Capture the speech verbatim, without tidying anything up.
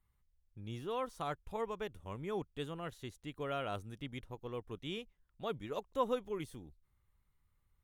নিজৰ স্বাৰ্থৰ বাবে ধৰ্মীয় উত্তেজনাৰ সৃষ্টি কৰা ৰাজনীতিবিদসকলৰ প্ৰতি মই বিৰক্ত হৈ পৰিছোঁ।